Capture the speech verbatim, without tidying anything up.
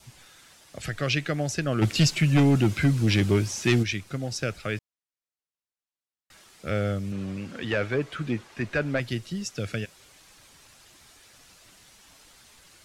Enfin, quand j'ai commencé dans le petit studio de pub où j'ai bossé, où j'ai commencé à travailler, il euh, y avait tous des, des tas de maquettistes. Enfin, y a...